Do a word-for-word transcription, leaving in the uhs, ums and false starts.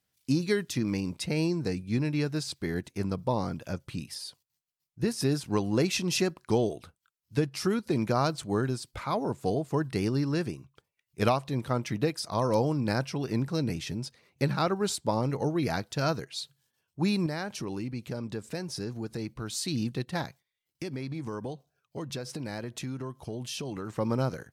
eager to maintain the unity of the Spirit in the bond of peace. This is relationship gold. The truth in God's Word is powerful for daily living. It often contradicts our own natural inclinations in how to respond or react to others. We naturally become defensive with a perceived attack. It may be verbal, or just an attitude or cold shoulder from another.